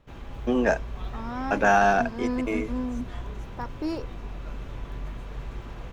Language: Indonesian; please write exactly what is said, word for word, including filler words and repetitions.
Enggak, Ah, pada mhm ini mhm. Tapi